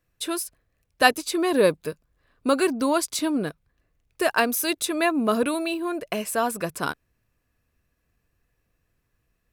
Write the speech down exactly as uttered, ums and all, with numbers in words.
چھُس تتہِ چھُ مےٚ رٲبطہٕ، مگر دوست چھِم نہٕ تہٕ امہ سۭتۍ چھُ مےٚ محروٗمی ہُنٛد احساس گژھان۔